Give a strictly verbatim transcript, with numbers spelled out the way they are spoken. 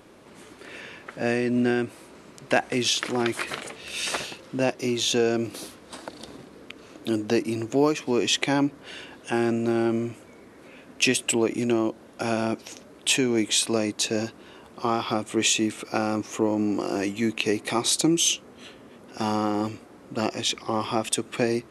and uh, that is like that is um, the invoice what is scam. And um, just to let you know, uh, two weeks later I have received um, from uh, U K Customs um, that is I have to pay